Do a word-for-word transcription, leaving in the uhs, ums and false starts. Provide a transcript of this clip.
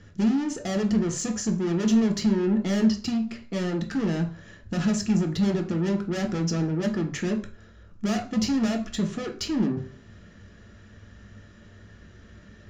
These, added to the six of the original team and Teek and Kuna the Huskies obtained at the Rink Rapids on the record trip, brought the team up to fourteen.